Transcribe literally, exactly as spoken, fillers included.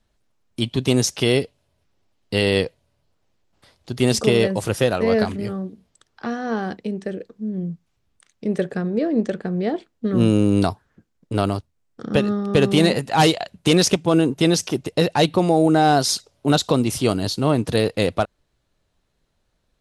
y tú tienes que, eh, tú tienes que ofrecer algo a Convencer, cambio. no. Ah, inter- mm, intercambio, intercambiar, no. Mm, No, no, no. Pero, pero Ah, tiene, hay, tienes que poner, tienes que, eh, hay como unas, unas condiciones, ¿no? Entre, eh, para